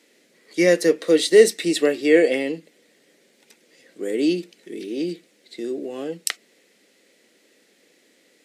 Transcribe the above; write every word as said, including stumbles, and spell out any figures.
you have to push this piece right here in. Ready? Three, two, one.